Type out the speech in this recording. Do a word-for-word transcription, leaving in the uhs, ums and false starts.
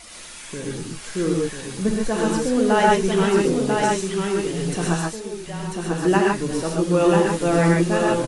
True, true. But the Hasbun lies behind it, lies behind it. To have, to have black books of the world of